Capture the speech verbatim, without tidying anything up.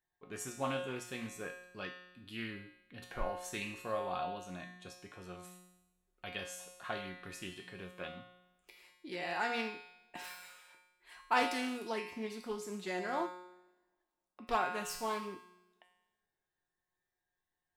This is one of those things that, like, you had put off seeing for a while, wasn't it? Just because of, I guess, how you perceived it could have been. Yeah, I mean, I do like musicals in general, but this one,